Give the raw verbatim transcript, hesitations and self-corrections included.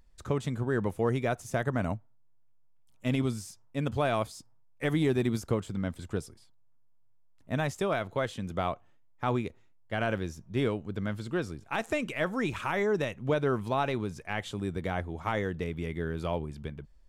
coaching career before he got to Sacramento, and he was in the playoffs every year that he was the coach of the Memphis Grizzlies. And I still have questions about how he got out of his deal with the Memphis Grizzlies. I think every hire that, whether Vlade was actually the guy who hired Dave Joerger, has always been to